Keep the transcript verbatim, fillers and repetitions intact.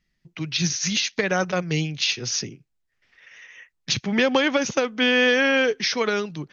desesperadamente, assim. Tipo, minha mãe vai saber chorando.